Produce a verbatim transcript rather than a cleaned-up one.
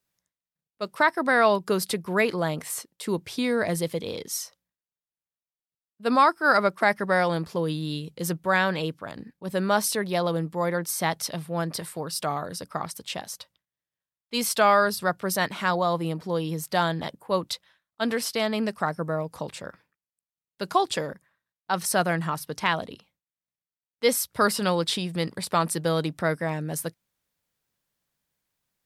But Cracker Barrel goes to great lengths to appear as if it is. The marker of a Cracker Barrel employee is a brown apron with a mustard yellow embroidered set of one to four stars across the chest. These stars represent how well the employee has done at, quote, understanding the Cracker Barrel culture. The culture of Southern hospitality. This personal achievement responsibility program, as the